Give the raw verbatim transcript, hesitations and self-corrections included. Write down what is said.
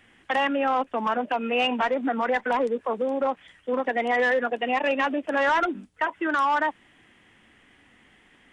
premios, tomaron también varios memorias flash y discos duros, uno que tenía yo y uno que tenía Reinaldo, y se lo llevaron casi una hora